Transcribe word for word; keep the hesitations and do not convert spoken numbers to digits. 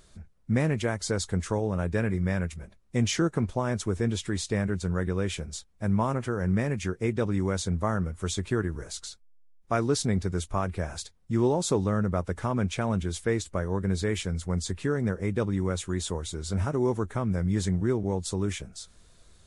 Manage access control and identity management, ensure compliance with industry standards and regulations, and monitor and manage your A W S environment for security risks. By listening to this podcast, you will also learn about the common challenges faced by organizations when securing their A W S resources and how to overcome them using real-world solutions.